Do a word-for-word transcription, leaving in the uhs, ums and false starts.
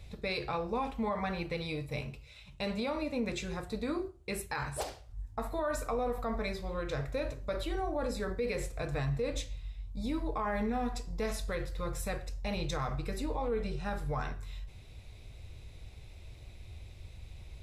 to pay a lot more money than you think. And the only thing that you have to do is ask. Of course, a lot of companies will reject it, but you know what is your biggest advantage? You are not desperate to accept any job because you already have one.